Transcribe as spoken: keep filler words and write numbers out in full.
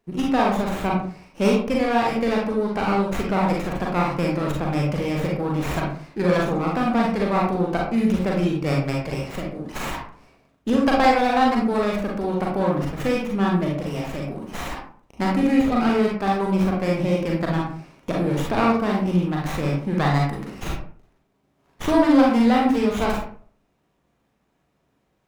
Itäosassa heikkenevää etelätuulta aluksi kahdeksasta kahteentoista metriä sekunnissa, yöllä suunnaltaan vaihtelevaa tuulta yhdestä viiteen metriä sekunnissa. Iltapäivällä lännen puolesta tuulta kolmesta seitsemään metriä sekunnissa. Näkyvyys on ajoittain lumisateen heikentämä ja yöstä alkaen enimmäkseen hyvä näkyvyys. Suomenlahden länsiosa